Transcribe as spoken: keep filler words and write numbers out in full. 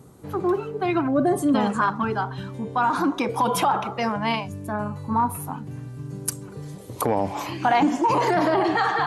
너무 힘들고 모든 신들을 다 거의 다 오빠랑 함께 버텨왔기 때문에 진짜 고마웠어. 고마워. 그래.